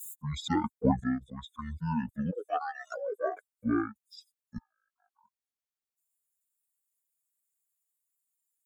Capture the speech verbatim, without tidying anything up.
reset for the voice changer. It's a little better than the robot, but